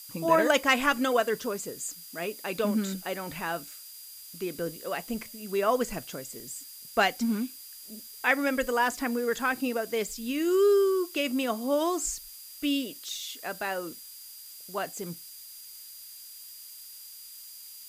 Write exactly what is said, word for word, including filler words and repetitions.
Or better. Like I have no other choices, right? I don't mm-hmm. I don't have the ability. Oh, I think we always have choices. But mm-hmm. I remember the last time we were talking about this, you gave me a whole speech about what's important.